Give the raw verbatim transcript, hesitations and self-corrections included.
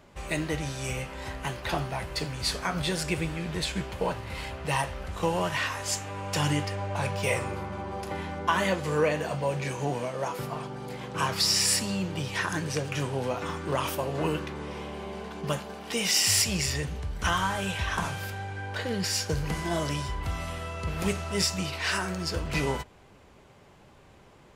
end of the year and come back to me. So I'm just giving you this report that God has done it again. I have read about Jehovah Rapha. I've seen the hands of Jehovah Rapha work. But this season, I have personally witnessed the hands of Jehovah